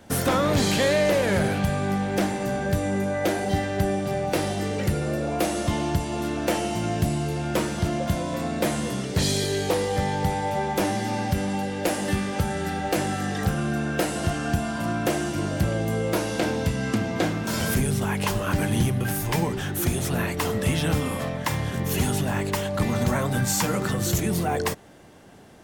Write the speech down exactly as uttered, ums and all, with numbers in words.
Circles, feels like